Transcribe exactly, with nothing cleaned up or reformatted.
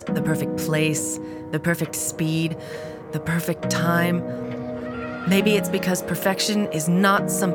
The perfect place, the perfect speed, the perfect time. Maybe it's because perfection is not something